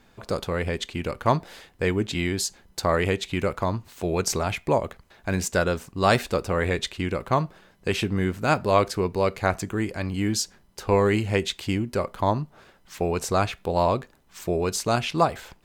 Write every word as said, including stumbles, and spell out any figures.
tori h q dot com, they would use torihq.com forward slash blog. And instead of life dot torihq dot com, they should move that blog to a blog category and use torihq.com forward slash blog forward slash life.